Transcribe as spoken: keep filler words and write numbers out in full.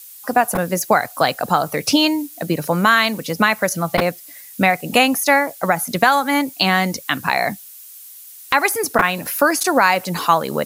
about some of his work, like Apollo thirteen, A Beautiful Mind, which is my personal fave, American Gangster, Arrested Development, and Empire. Ever since Brian first arrived in Hollywood